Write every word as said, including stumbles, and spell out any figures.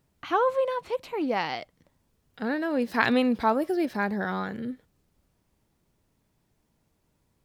How have we not picked her yet? I don't know. We've had, I mean, probably because we've had her on.